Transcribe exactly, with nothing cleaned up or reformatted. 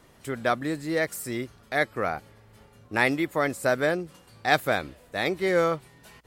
to W G X C Accra ninety point seven F M. Thank you.